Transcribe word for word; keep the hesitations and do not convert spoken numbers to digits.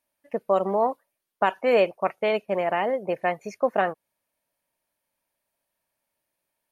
que formó parte del cuartel general de Francisco Franco.